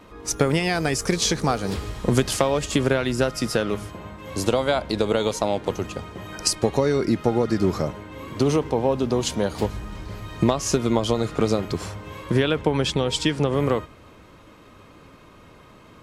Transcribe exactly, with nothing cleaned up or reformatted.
Spełnienia najskrytszych marzeń. Wytrwałości w realizacji celów. Zdrowia i dobrego samopoczucia. Spokoju i pogody ducha. Dużo powodu do uśmiechu. Masy wymarzonych prezentów. Wiele pomyślności w nowym roku.